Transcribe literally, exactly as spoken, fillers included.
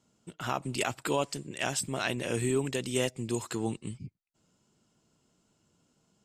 haben die Abgeordneten erstmal eine Erhöhung der Diäten durchgewunken.